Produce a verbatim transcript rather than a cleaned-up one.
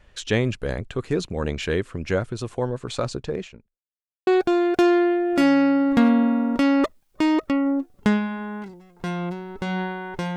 Exchange Bank took his morning shave from Jeff as a form of resuscitation.